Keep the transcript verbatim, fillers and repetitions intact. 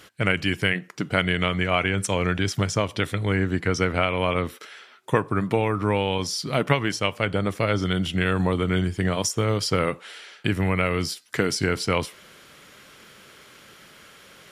And I do think, depending on the audience, I'll introduce myself differently because I've had a lot of corporate and board roles. I probably self-identify as an engineer more than anything else, though. So even when I was co-C E O of sales,